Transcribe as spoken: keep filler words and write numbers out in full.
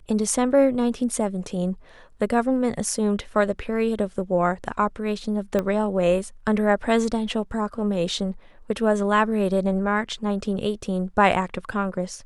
In December nineteen seventeen, the government assumed for the period of the war the operation of the railways under a presidential proclamation which was elaborated in March nineteen eighteen by Act of Congress.